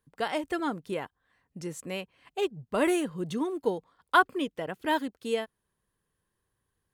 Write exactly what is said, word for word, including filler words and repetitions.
کا اہتمام کیا جس نے ایک بڑے ہجوم کو اپنی طرف راغب کیا۔